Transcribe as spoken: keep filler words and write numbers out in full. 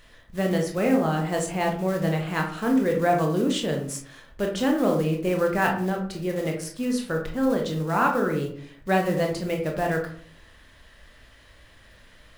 Venezuela has had more than a half hundred revolutions, but generally they were gotten up to give an excuse for pillage and robbery rather than to make a better